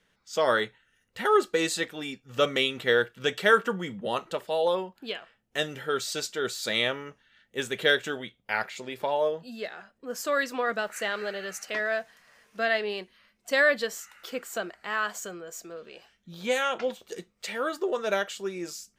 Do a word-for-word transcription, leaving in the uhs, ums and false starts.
Sorry. Tara's basically the main character, the character we want to follow. Yeah. And her sister, Sam, is the character we actually follow. Yeah. The story's more about Sam than it is Tara. But, I mean, Tara just kicks some ass in this movie. Yeah, well, Tara's the one that actually is